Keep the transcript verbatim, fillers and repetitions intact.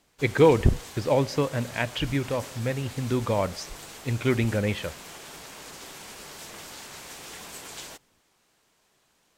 A goad is also an attribute of many Hindu gods, including Ganesha.